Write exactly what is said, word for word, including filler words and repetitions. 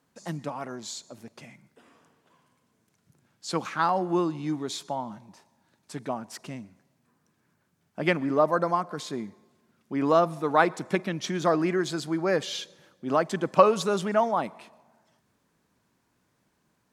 and daughters of the King. So how will you respond to God's King? Again, we love our democracy. We love the right to pick and choose our leaders as we wish. We like to depose those we don't like.